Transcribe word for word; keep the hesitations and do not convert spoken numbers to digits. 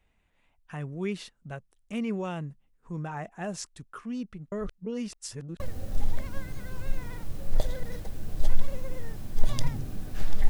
I wish that anyone whom I ask to creep in her bliss.